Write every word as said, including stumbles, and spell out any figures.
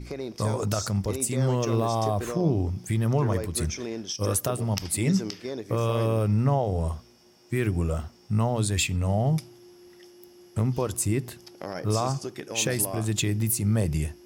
Dacă împărțim la... Fu, vine mult mai puțin. Stați numai puțin. nouă virgulă nouăzeci și nouă împărțit la șaisprezece ediții medie.